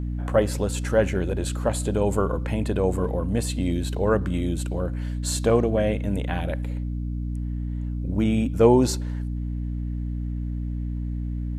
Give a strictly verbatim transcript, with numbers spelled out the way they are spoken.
priceless treasure that is crusted over or painted over or misused or abused or stowed away in the attic. We, those